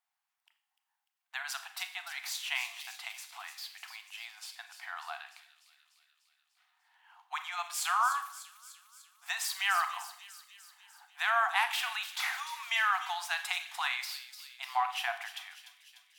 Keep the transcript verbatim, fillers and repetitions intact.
There is a particular exchange that takes place between Jesus and the paralytic. When you observe this miracle, there are actually two miracles that take place in Mark chapter two.